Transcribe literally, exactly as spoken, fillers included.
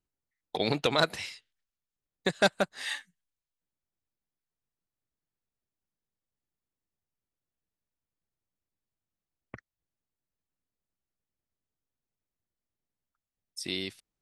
con un tomate. Sí,